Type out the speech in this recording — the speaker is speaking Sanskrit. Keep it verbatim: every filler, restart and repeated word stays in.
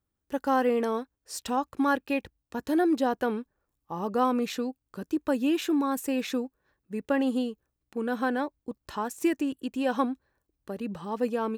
प्रकारेण स्टाक् मार्केट् पतनं जातम्, आगामिषु कतिपयेषु मासेषु विपणिः पुनः न उत्थास्यति इति अहं परिभावयामि।